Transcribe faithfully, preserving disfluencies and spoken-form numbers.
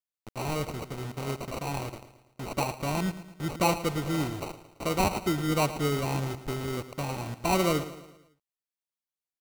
viruses that invade the body. You stop them, you stop the disease. So that's the introductory honesty of science. By the way,